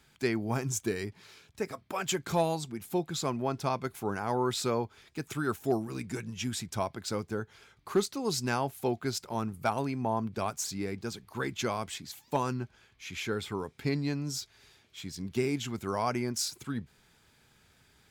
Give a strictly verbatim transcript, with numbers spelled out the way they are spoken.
Day Wednesday. Take a bunch of calls. We'd focus on one topic for an hour or so, get three or four really good and juicy topics out there. Crystal is now focused on valley mom dot c a, does a great job. She's fun. She shares her opinions. She's engaged with her audience. Three